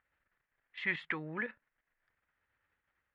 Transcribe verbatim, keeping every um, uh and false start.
systole